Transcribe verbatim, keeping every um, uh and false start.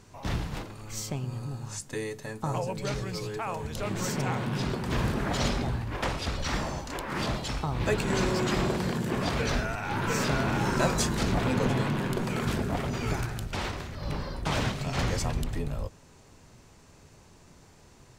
Say no more. Stay ten thousand. Our brethren's town is under attack. Thank you. That's I'm gonna go to I guess I'm being out.